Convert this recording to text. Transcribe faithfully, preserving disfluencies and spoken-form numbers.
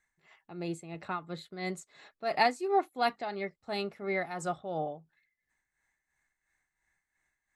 Amazing accomplishments. But as you reflect on your playing career as a whole,